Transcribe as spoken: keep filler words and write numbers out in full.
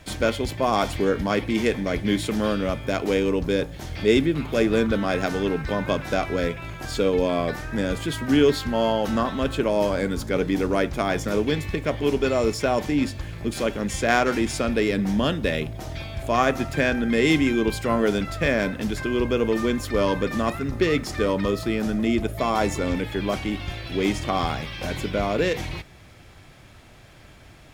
special spots where it might be hitting, like New Smyrna up that way a little bit. Maybe even Play Linda might have a little bump up that way. So, uh, man, it's just real small, not much at all, and it's got to be the right tides. Now, the winds pick up a little bit out of the southeast. Looks like on Saturday, Sunday, and Monday, five to ten, maybe a little stronger than ten, and just a little bit of a wind swell, but nothing big still, mostly in the knee to thigh zone if you're lucky, waist high. That's about it.